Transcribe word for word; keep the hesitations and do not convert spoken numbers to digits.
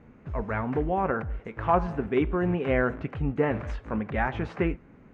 around the water, it causes the vapor in the air to condense from a gaseous state